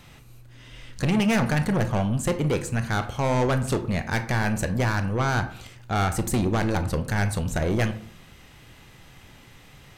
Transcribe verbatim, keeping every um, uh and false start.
คราวนี้ในแง่ของการเคลื่อนไหวของ เซ็ต Index นะครับพอวันศุกร์เนี่ยอาการสัญญาณว่าสิบสี่วันหลังสงกรานต์สงสัยยัง